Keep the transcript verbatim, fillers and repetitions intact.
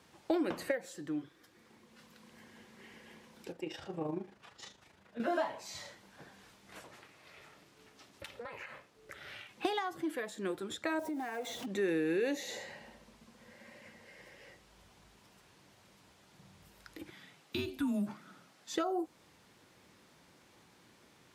om het vers te doen. Dat is gewoon een bewijs. Nou ja. Helaas geen verse notenmuskaat in huis, dus ik doe zo.